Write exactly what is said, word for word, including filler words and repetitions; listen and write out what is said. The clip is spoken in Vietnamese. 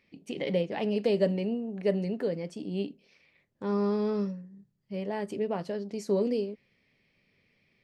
Chị lại để cho anh ấy về gần đến gần đến cửa nhà chị. Ờ, thế là chị mới bảo cho đi xuống thì